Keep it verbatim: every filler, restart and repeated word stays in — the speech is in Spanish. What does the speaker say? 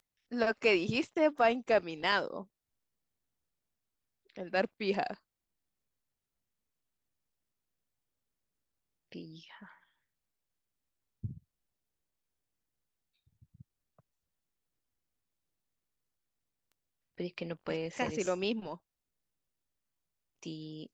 Lo que dijiste va encaminado. El dar pija. Pija. Pero es que no puede ser. Casi lo mismo. Ti,